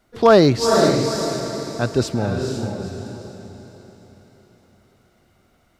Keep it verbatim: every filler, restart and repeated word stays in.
place at this moment.